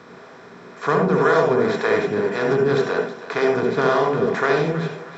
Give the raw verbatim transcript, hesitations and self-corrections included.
From the railway station in the distance came the sound of trains